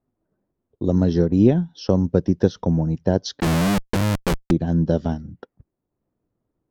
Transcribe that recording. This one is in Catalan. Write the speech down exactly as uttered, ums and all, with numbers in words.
La majoria són petites comunitats que no tenen per on tirar endavant.